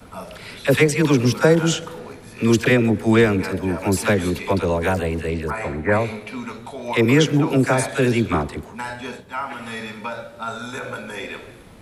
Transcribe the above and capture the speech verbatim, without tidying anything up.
A freguesia dos Mosteiros, no extremo poente do concelho de Ponta Delgada e da ilha de São Miguel, é mesmo um caso paradigmático.